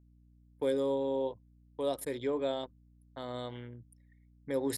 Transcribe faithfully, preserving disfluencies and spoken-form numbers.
puedo puedo hacer yoga, am, me